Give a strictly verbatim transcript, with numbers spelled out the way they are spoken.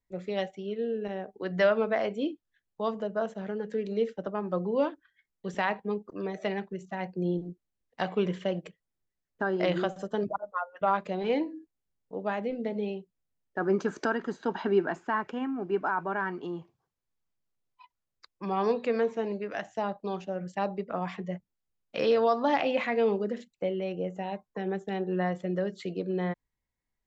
لو في غسيل آه، والدوامة بقى دي، وافضل بقى سهرانة طول الليل، فطبعا بجوع. وساعات ممكن مثلا اكل الساعة اتنين، اكل الفجر. آه، طيب. خاصة بقى مع البضاعة كمان. وبعدين بنام. طب انت فطارك الصبح بيبقى الساعة كام وبيبقى عبارة عن ايه؟ ما ممكن مثلا بيبقى الساعة اتناشر، وساعات بيبقى واحدة. إيه والله، أي حاجة موجودة في التلاجة. ساعات مثلا سندوتش جبنة،